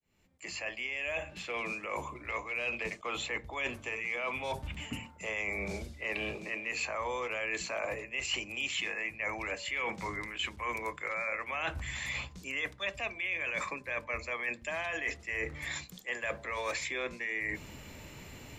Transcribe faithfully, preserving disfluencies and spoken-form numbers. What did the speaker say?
que saliera, son los, los grandes consecuentes, digamos, en, en, en esa hora, en, esa, en ese inicio de inauguración, porque me supongo que va a haber más, y después también a la Junta Departamental, este, en la aprobación de